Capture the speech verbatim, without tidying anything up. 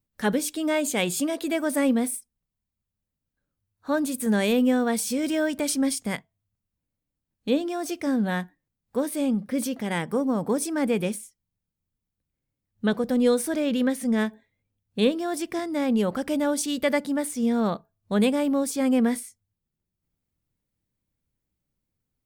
株式会社石垣でございます。本日の営業は終了いたしました。営業時間はごぜんくじからごごごじまでです。誠に恐れ入りますが、営業時間内におかけ直しいただきますようお願い申し上げます。